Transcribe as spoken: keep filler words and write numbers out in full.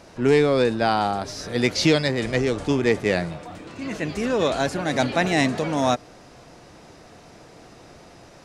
luego de las elecciones del mes de octubre de este año. ¿Tiene sentido hacer una campaña en torno a